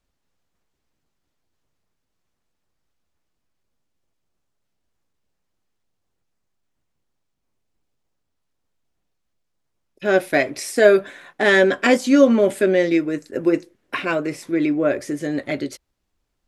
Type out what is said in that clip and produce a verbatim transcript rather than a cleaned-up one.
Perfect. So, um, as you're more familiar with with how this really works as an editor,